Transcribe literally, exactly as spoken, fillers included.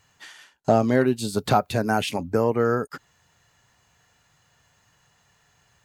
Uh, Meritage is a top ten national builder.